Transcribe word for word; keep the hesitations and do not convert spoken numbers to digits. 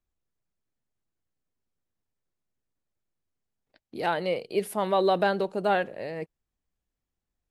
Yani İrfan, valla ben de o kadar